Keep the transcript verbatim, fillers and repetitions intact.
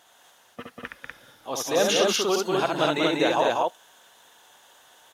Aus Lärmschutzgründen hat man neben der Haupt